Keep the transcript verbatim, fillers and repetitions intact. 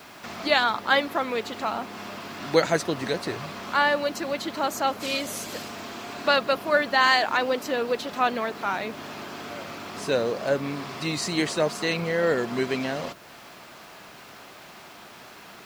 Yeah, I'm from Wichita. What high school did you go to? I went to Wichita Southeast, but before that, I went to Wichita North High. So, um, do you see yourself staying here or moving out?